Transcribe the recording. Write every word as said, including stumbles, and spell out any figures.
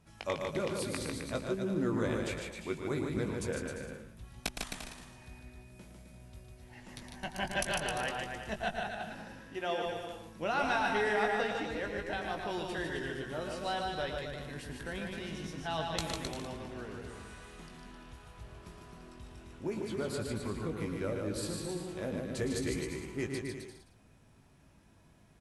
of Go Season at the Lunar Ranch with Wade Middleton. You know, when I'm out here, I'm thinking every time I pull a trigger, there's another slab of bacon, there's some cream cheese and some jalapenos going on the grill. Wade's recipe for cooking duck is simple and tasty. It's